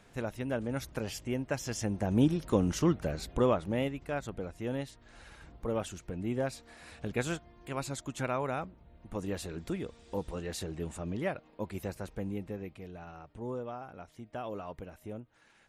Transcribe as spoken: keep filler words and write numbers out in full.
cancelación de al menos trescientas sesenta mil consultas, pruebas médicas, operaciones, pruebas suspendidas. El caso es que vas a escuchar ahora podría ser el tuyo, o podría ser el de un familiar, o quizá estás pendiente de que la prueba, la cita o la operación